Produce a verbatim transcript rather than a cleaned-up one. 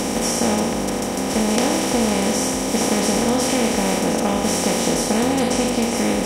So the other thing is, is there's an illustrated guide with all the stitches, but I'm going to take you through